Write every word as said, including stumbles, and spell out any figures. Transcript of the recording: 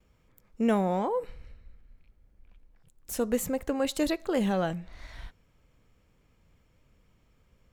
No, co bychom k tomu ještě řekli, hele?